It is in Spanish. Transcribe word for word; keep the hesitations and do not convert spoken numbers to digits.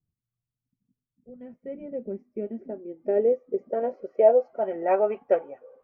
Una serie de cuestiones ambientales están asociados con el lago Victoria.